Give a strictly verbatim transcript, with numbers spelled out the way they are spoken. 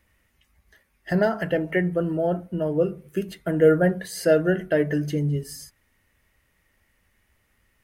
Hanna attempted one more novel, which underwent several title changes.